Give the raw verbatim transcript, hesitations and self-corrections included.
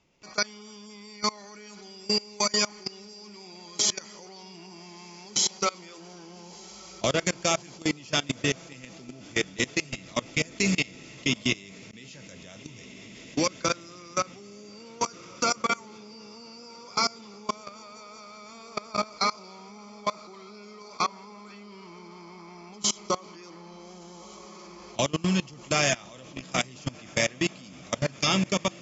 और अगर काफिर कोई निशानी देखते हैं तो मुंह फेर लेते हैं और कहते हैं कि ये एक हमेशा का जादू है। और उन्होंने झुटलाया और अपनी ख्वाहिशों की पैरवी की और हर काम का वक्त